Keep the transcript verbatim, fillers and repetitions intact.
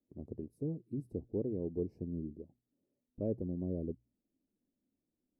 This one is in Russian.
на крыльцо, и с тех пор я его больше не видел. Поэтому моя любовь